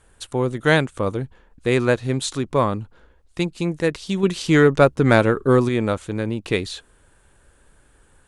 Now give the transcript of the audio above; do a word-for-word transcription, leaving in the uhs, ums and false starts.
As for the grandfather, they let him sleep on, thinking that he would hear about the matter early enough in any case.